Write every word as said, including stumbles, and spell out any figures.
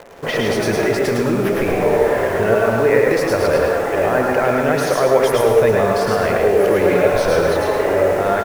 is to, is to move people, you know, and we, this does it. I, I mean, I, I watched the whole thing last night, all three episodes.